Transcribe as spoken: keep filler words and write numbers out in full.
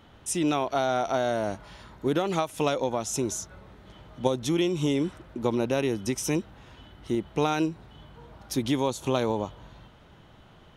See now, uh, uh, we don't have flyover since, but during him, Governor Darius Dixon, he planned to give us flyover.